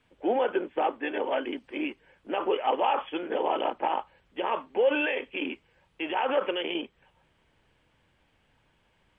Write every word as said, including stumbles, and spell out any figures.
हुकूमत इंसाफ देने वाली थी, न कोई आवाज सुनने वाला था, जहां बोलने की इजाजत नहीं,